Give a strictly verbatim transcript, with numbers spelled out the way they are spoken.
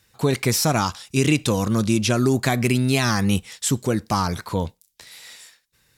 quel che sarà il ritorno di Gianluca Grignani su quel palco.